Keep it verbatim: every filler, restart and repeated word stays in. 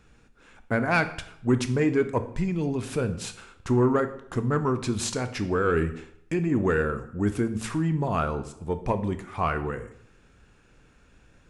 An act which made it a penal offense to erect commemorative statuary anywhere within three miles of a public highway.